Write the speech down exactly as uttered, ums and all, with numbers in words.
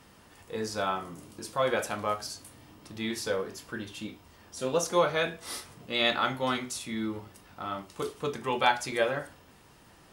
is um, is probably about ten bucks to do, so it's pretty cheap. So let's go ahead, and I'm going to um, put put the grill back together.